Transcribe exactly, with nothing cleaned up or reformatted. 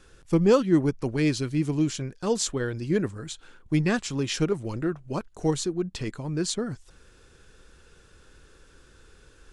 Familiar with the ways of evolution elsewhere in the universe, we naturally should have wondered what course it would take on this Earth.